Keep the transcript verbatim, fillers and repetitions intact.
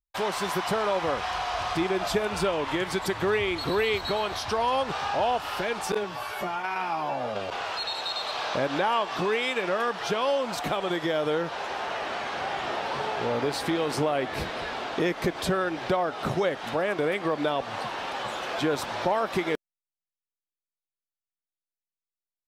Forces the turnover. DiVincenzo gives it to Green. Green going strong. Offensive foul. And now Green and Herb Jones coming together. Well, this feels like it could turn dark quick. Brandon Ingram now just barking at